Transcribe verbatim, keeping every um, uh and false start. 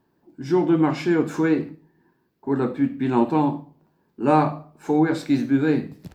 Jour de marché au de fouet, qu'on l'a pu depuis longtemps, là, faut voir ce qui se buvait.